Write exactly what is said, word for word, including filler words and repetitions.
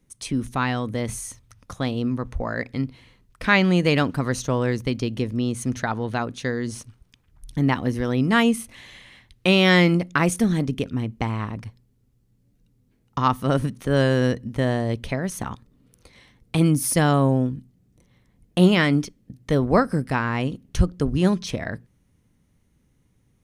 to file this claim report. And kindly, they don't cover strollers. They did give me some travel vouchers, and that was really nice. And I still had to get my bag off of the the carousel. And so, and the worker guy took the wheelchair